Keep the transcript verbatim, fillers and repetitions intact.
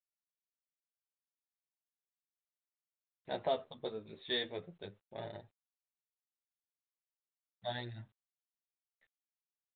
Ha, tatlı patates, şey patates. Ha, aynen.